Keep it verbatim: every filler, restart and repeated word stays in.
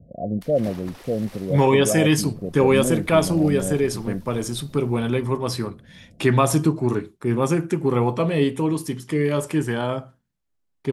al internet del centro y Me voy a hacer actividades eso, te voy a hacer caso, voy a hacer eso, me entretenimiento. parece súper buena la información. ¿Qué más se te ocurre? ¿Qué más se te ocurre? Bótame ahí todos los tips que veas que sea,